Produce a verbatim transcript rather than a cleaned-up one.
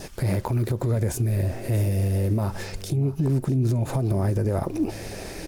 えー、この曲がですね、えー、まあキングクリムゾンファンの間では